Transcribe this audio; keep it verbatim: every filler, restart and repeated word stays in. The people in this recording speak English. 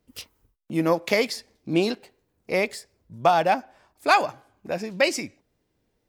You know, cakes, milk, eggs, butter, flour. That's it, basic.